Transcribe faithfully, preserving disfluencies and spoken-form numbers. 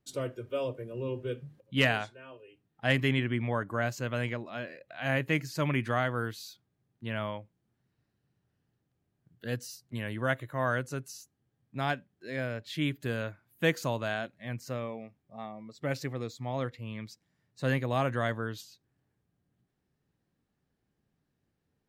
start developing a little bit of yeah. personality. I think they need to be more aggressive. I think I, I think so many drivers, you know, it's, you know, you wreck a car, it's it's not uh, cheap to fix all that. And so, um, especially for those smaller teams. So I think a lot of drivers